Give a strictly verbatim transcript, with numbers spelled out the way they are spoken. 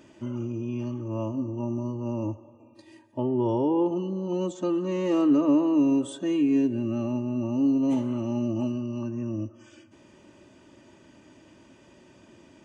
اللهم صل على سيدنا مولانا محمد